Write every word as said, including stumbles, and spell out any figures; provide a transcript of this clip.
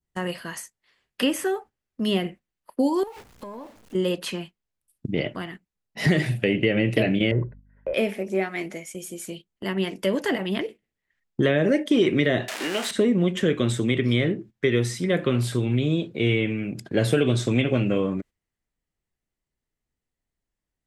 abejas. ¿Queso, miel, jugo o leche? Bien. Bueno, Efectivamente la te- miel. efectivamente, sí, sí, sí. La miel. ¿Te gusta la miel? La verdad que, mira, no soy mucho de consumir miel, pero sí la consumí, em, la suelo consumir cuando